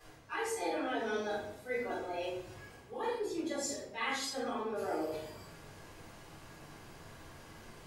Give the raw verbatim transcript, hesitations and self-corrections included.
I say to my mom frequently, why didn't you just bash them on the road?